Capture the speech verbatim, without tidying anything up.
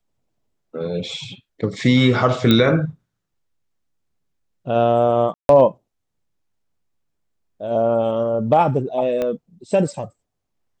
ماشي. طب في حرف اللام؟ اه اه آه، بعد ال- آه سادس حرف.